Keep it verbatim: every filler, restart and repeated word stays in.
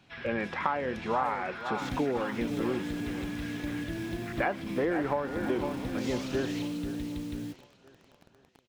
an entire drive to score against the Roosters. That's very hard to do against this